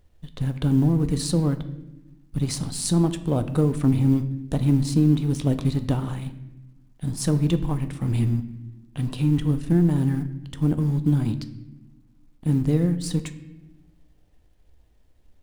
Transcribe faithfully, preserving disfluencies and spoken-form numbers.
to have done more with his sword, but he saw so much blood go from him that him seemed he was likely to die, and so he departed from him, and came to a fair manor to an old knight, and there Sir